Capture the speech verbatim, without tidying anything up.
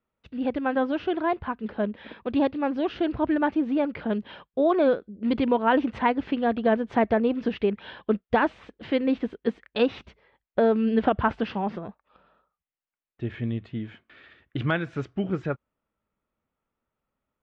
Die hätte man da so schön reinpacken können. Und die hätte man so schön problematisieren können, ohne mit dem moralischen Zeigefinger die ganze Zeit daneben zu stehen. Und das, finde ich, das ist echt ähm, eine verpasste Chance. Definitiv. Ich meine, das Buch ist ja